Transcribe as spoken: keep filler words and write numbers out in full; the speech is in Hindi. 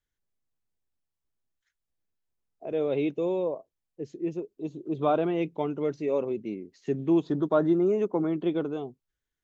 अरे वही तो। इस इस इस इस बारे में एक कंट्रोवर्सी और हुई थी। सिद्धू सिद्धू पाजी नहीं है जो कमेंट्री करते हैं,